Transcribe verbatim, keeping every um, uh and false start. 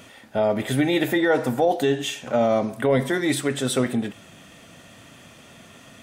uh, because we need to figure out the voltage um, going through these switches so we can